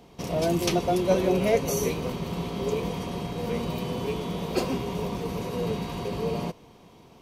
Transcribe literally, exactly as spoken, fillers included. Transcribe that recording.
Para hindi matanggal yung hex.